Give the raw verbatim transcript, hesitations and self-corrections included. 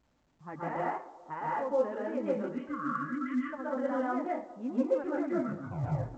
அட